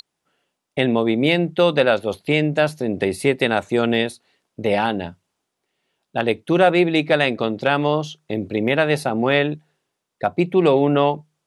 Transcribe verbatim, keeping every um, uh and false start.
El movimiento de las doscientas treinta y siete naciones de Ana. La lectura bíblica la encontramos en Primera de Samuel, capítulo uno,